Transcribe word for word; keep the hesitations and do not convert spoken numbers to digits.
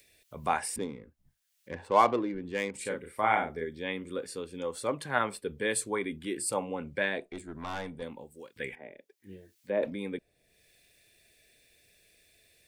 by sin. And so I believe in James chapter five there, James lets us know sometimes the best way to get someone back is remind them of what they had. Yeah. That being the